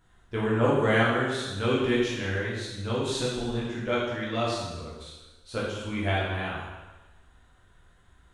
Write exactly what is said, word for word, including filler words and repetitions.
There were no grammars, no dictionaries, no simple introductory lesson books, such as we have now.